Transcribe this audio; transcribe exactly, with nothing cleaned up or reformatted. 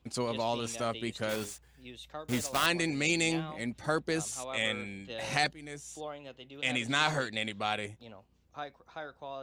So of all this stuff because he's finding meaning now, and purpose um, however, and happiness, that they do and he's not hurting anybody. You know, high, higher quality.